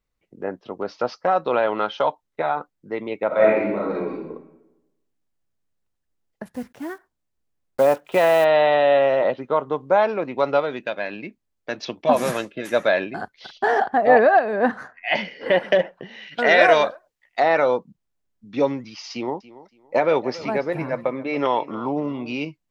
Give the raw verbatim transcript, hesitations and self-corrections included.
Dentro questa scatola è una ciocca dei miei capelli quando ero piccolo. Perché? Perché è il ricordo bello di quando avevo i capelli. Penso un po' avevo anche i capelli. Oh. Ero, ero biondissimo e avevo questi Ma capelli da dai. bambino lunghi